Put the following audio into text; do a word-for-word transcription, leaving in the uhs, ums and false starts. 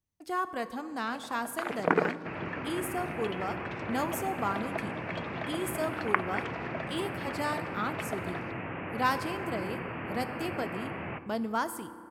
રાજા પ્રથમના શાસન દરમિયાન ઈસ પૂર્વ નવસો બાણુંથી ઈસ પૂર્વ એક હજાર આઠ સુધી રાજેન્દ્રએ રત્તેપદી, બનવાસી